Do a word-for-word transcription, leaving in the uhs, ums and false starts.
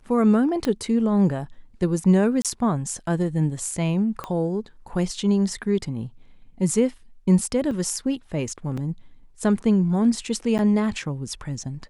For a moment or two longer, there was no response other than the same cold, questioning scrutiny, as if, instead of a sweet-faced woman, something monstrously unnatural was present.